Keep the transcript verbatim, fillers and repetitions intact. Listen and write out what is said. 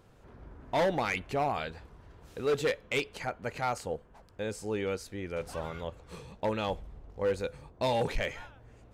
Oh my god. It legit ate ca the castle. And it's the U S B that's on. Look. Oh no. Where is it? Oh, okay.